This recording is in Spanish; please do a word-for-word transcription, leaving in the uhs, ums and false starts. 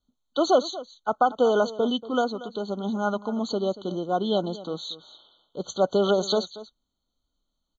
Entonces, aparte de las películas, ¿o tú te has imaginado cómo sería que llegarían estos extraterrestres?